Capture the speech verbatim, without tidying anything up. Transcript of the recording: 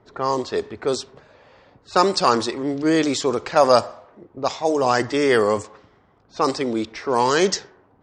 can't it? Because sometimes it can really sort of cover the whole idea of something we tried